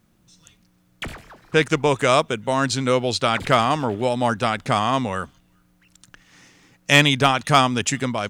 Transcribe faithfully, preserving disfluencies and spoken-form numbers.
Pick the book up at barnes and nobles dot com or walmart dot com or any dot com that you can buy